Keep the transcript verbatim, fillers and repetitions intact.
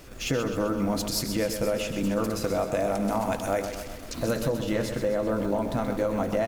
Sheriff Burton wants to suggest that I should be nervous about that. I'm not. I, as I told you yesterday, I learned a long time ago, my dad